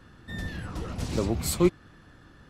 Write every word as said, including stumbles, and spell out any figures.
나 목 서